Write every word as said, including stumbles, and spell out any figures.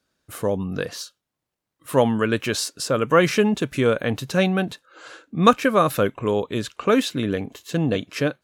from this. From religious celebration to pure entertainment, much of our folklore is closely linked to nature